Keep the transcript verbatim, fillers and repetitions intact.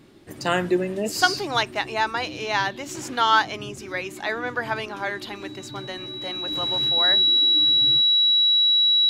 time doing this? Something like that. Yeah, my yeah. This is not an easy race. I remember having a harder time with this one than than with level four.